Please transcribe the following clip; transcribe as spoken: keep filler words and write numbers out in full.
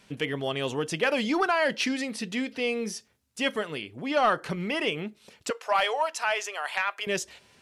Figure Millennials, where together you and I are choosing to do things differently. We are committing to prioritizing our happiness